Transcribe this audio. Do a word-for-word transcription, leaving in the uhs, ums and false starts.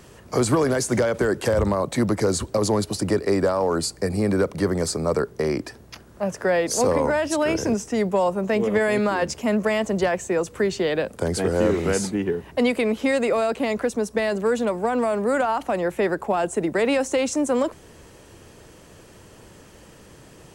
It was really nice, the guy up there at Catamount, too, because I was only supposed to get eight hours, and he ended up giving us another eight. That's great. So, well, congratulations to you both, and thank well, you very thank much. You. Ken Brandt and Jack Seals, appreciate it. Thanks thank for having you. us. Glad to be here. And you can hear the Oil Can Christmas Band's version of Run Run Rudolph on your favorite Quad City radio stations, and look